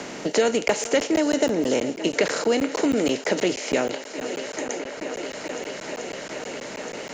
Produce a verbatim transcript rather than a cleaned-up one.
Dydodd i Gastell Newydd Emlyn i gychwyn cwmni cyfreithiol.